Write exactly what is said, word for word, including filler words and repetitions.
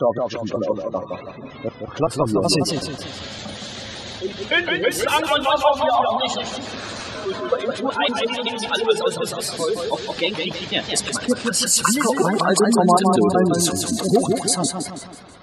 Stop, stop, stop, stop, stop. Lass, lass, lass ihn. Wir müssen anfangen, was auch hier auch nicht. Ich tue eigentlich nicht alles aus dem Volk auf Gang. Es passiert alles normal. Hoch interessant.